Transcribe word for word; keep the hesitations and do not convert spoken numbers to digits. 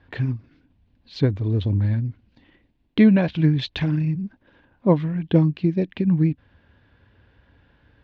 "Come," said the little man, "do not lose time over a donkey that can weep."